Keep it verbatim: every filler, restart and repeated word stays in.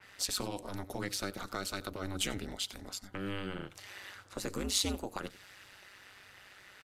戦争あの攻撃されて破壊された場合の準備もしていますね。うん。そして軍事侵攻から